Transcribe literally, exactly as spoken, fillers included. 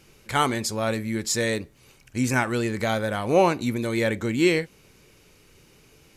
comments, a lot of you had said he's not really the guy that I want, even though he had a good year.